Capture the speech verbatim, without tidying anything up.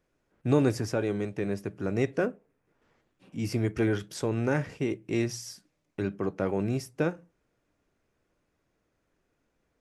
No necesariamente en este planeta. Y si mi personaje es el protagonista,